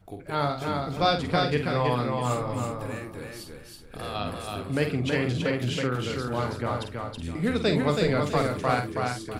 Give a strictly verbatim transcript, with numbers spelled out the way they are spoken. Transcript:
uh, glad you kind of hit it on uh, uh, making changes, making sure that it's God's God's. Here's the thing. One thing I try to practice